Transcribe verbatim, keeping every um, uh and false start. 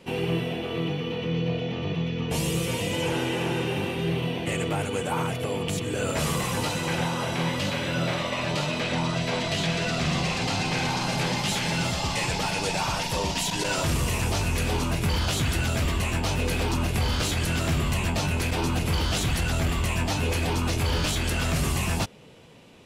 Anybody with iPhones love. Anybody with iPhones love. Anybody with iPhones love.